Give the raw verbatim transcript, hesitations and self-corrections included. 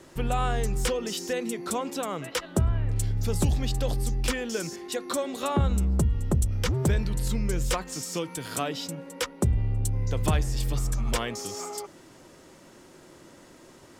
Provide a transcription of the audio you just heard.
Line soll ich denn hier kontern? Versuch mich doch zu killen, ja komm ran. Wenn du zu mir sagst, es sollte reichen, da weiß ich, was gemeint ist.